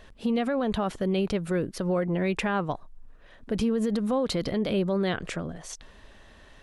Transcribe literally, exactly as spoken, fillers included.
He never went off the native routes of ordinary travel, but he was a devoted and able naturalist.